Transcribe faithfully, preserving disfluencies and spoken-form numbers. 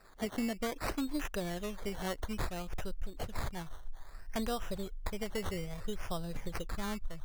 taking the box from his girdle he helped himself to a pinch of snuff, and offered it to the vizier, who followed his example.